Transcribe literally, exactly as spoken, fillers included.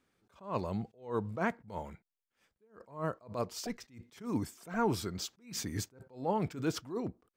column, or backbone. There are about sixty-two thousand species that belong to this group.